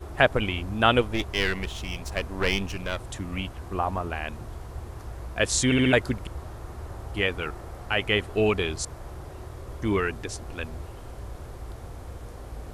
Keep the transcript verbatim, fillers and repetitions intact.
Happily, none of the air machines had range enough to reach Llama Land. As soon as I could get together, I gave orders. Pure discipline.